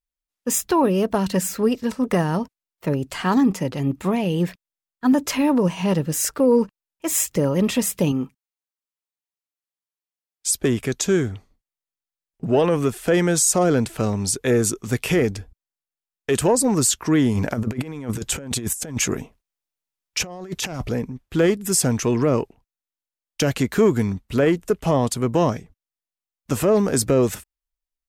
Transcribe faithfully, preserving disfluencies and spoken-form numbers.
The story about a sweet little girl, very talented and brave, and the terrible head of a school is still interesting. Speaker two. One of the famous silent films is The Kid. It was on the screen at the beginning of the twentieth century. Charlie Chaplin played the central role. Jackie Coogan played the part of a boy. The film is both